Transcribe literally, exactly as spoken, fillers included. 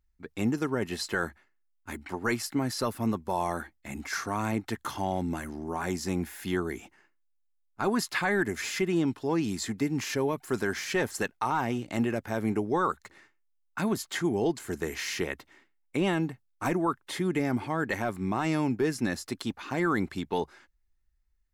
into the register, I braced myself on the bar and tried to calm my rising fury. I was tired of shitty employees who didn't show up for their shifts that I ended up having to work. I was too old for this shit, and I'd worked too damn hard to have my own business to keep hiring people